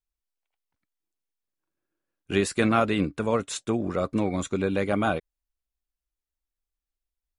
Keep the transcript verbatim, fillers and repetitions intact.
Risken hade inte varit stor att någon skulle lägga märke